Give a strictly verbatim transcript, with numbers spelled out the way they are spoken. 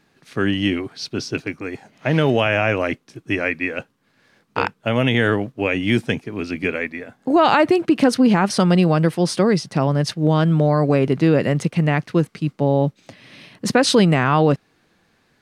for you specifically? I know why I liked the idea, but I, I want to hear why you think it was a good idea. Well, I think because we have so many wonderful stories to tell, and it's one more way to do it and to connect with people, especially now with